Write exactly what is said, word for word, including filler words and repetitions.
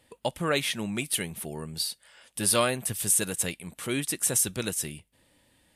operational metering forums designed to facilitate improved accessibility